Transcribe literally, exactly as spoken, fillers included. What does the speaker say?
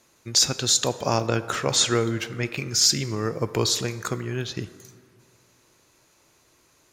Students had to stop at a crossroad, making Seymour a bustling community.